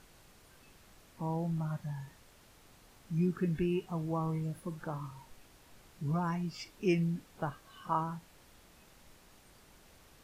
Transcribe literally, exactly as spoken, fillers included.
Oh, Mother, you can be a warrior for God right in the heart